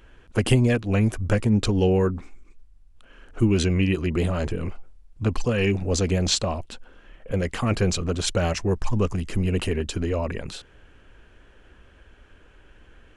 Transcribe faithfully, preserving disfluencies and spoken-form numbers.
The king at length beckoned to Lord, who was immediately behind him. The play was again stopped, and the contents of the dispatch were publicly communicated to the audience.